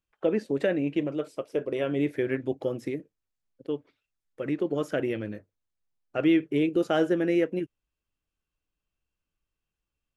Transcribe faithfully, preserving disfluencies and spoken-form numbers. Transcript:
कभी सोचा नहीं कि मतलब सबसे बढ़िया मेरी फेवरेट बुक कौन सी है। तो पढ़ी तो बहुत सारी है मैंने। अभी एक दो साल से मैंने ये अपनी